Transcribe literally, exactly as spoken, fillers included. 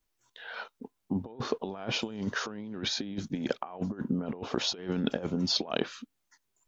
Both Lashley and Crean received the Albert Medal for saving Evans' life.